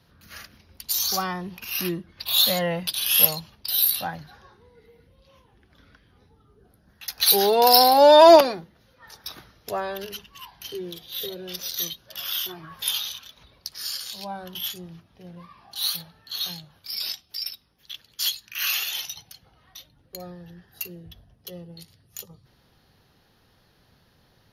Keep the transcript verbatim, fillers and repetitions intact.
One, two, three, four, five. Oh! One, two, three, four, five. One, two, three, four, five. One, two, three, four.